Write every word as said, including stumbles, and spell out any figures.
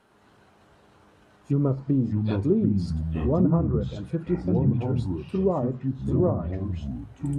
You must be you at must least be one hundred fifty centimeters to ride the ride.